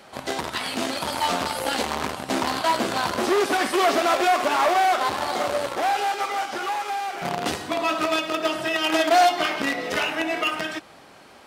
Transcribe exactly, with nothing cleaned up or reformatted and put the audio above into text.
Situation of your power. Comment on va te danser en le mot qui Calvin